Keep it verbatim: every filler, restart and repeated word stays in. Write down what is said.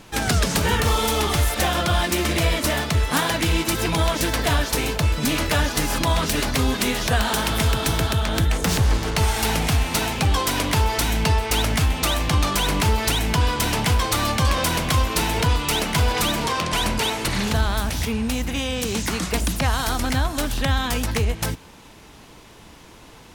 Русского медведя обидеть может каждый, не каждый сможет убежать. Наши медведи гостям на лужайке